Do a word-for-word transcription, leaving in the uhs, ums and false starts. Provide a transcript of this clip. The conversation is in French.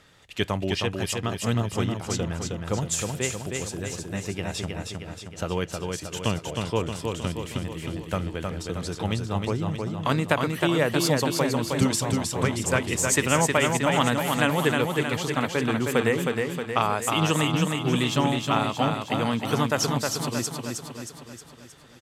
puis que tu embauchais pratiquement un employé par semaine. Comment tu fais pour procéder à cette intégration? Ça doit être tout un contrôle, tout un défi d'intégrer tant de nouvelles personnes. Vous êtes combien d'employés? On est à peu près à deux cents employés. deux cents employés, oui, exact. C'est vraiment pas évident. On a finalement développé quelque chose qu'on appelle le Loofah Day. C'est une journée où les gens rentrent et ont une présentation sur les